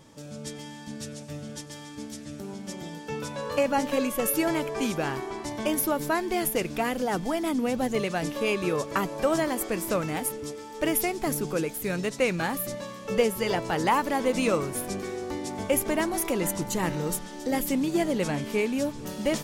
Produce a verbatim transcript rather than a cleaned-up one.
Evangelización activa. En su afán de acercar la buena nueva del Evangelio a todas las personas, presenta su colección de temas desde la Palabra de Dios. Esperamos que al escucharlos, la semilla del Evangelio dé